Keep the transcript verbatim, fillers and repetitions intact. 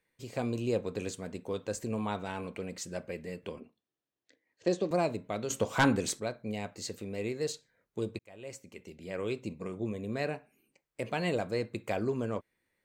έχει χαμηλή αποτελεσματικότητα στην ομάδα άνω των εξήντα πέντε ετών. Χθες το βράδυ πάντως το Handelsblatt, μια από τις εφημερίδες που επικαλέστηκε τη διαρροή την προηγούμενη μέρα, επανέλαβε επικαλούμενο